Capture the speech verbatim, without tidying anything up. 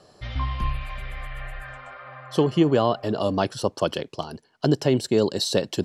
So here we are in our Microsoft project plan, and the timescale is set to